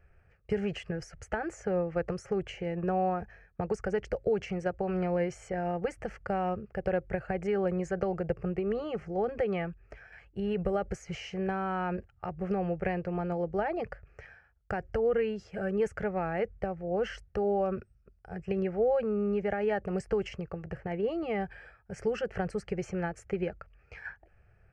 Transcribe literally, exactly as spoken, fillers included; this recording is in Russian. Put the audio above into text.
первичную субстанцию в этом случае, но могу сказать, что очень запомнилась выставка, которая проходила незадолго до пандемии в Лондоне и была посвящена обувному бренду Manolo Blahnik, который не скрывает того, что для него невероятным источником вдохновения служит французский восемнадцатый век.